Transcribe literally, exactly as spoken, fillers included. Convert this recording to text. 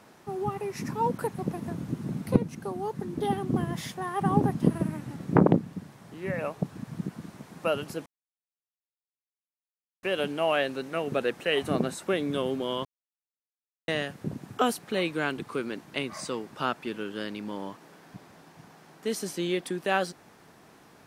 What he's talking about. Kids go up and down my slide all the time. Yeah, but it's a bit annoying that nobody plays on the swing no more. Yeah, us playground equipment ain't so popular anymore. This is the year two thousand.